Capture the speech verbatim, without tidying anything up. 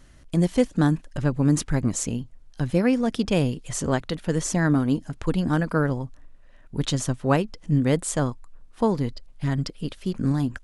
In the fifth month of a woman's pregnancy, a very lucky day is selected for the ceremony of putting on a girdle, which is of white and red silk, folded and eight feet in length.